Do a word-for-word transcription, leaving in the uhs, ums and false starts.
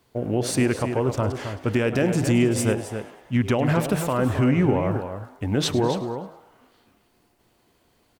We'll see it a couple other times. But the identity is that you don't have to find who you are in this world.